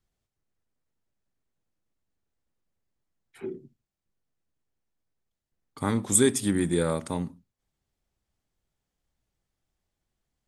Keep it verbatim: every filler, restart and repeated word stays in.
Kanka kuzu eti gibiydi ya tam.